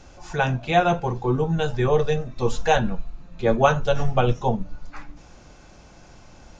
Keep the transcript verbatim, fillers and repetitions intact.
flanqueada por columnas de orden toscano que aguantan un balcón.